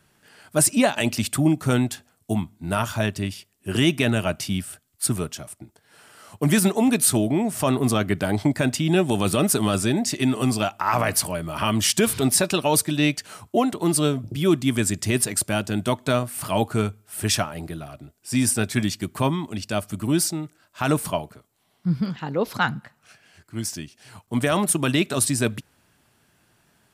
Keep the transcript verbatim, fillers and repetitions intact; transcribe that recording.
Was ihr eigentlich tun könnt, um nachhaltig, regenerativ zu wirtschaften. Und wir sind umgezogen von unserer Gedankenkantine, wo wir sonst immer sind, in unsere Arbeitsräume, haben Stift und Zettel rausgelegt und unsere Biodiversitätsexpertin Doktor Frauke Fischer eingeladen. Sie ist natürlich gekommen und ich darf begrüßen. Hallo Frauke. Hallo Frank. Grüß dich. Und wir haben uns überlegt, aus dieser